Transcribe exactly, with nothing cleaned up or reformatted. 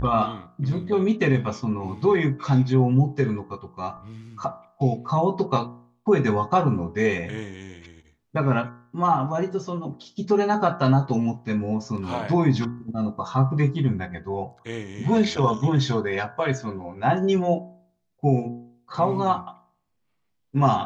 は、状況を見てれば、その、どういう感情を持ってるのかとか、か、こう、顔とか声でわかるので、だから、まあ、割とその、聞き取れなかったなと思っても、その、どういう状況なのか把握できるんだけど、文章は文章で、やっぱりその、何にも、こう、顔が、まあ、